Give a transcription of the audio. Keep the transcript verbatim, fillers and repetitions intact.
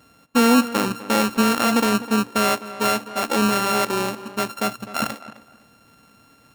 For instance, there is no evidence to suggest that immobility is necessary.